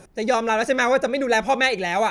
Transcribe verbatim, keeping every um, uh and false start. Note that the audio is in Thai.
จะยอมรับแล้วใช่ไหมว่าจะไม่ดูแลพ่อแม่อีกแล้วอ่ะ